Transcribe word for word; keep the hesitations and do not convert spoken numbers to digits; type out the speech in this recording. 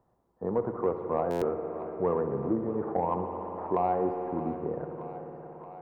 A motocross rider wearing a blue uniform flies through the air.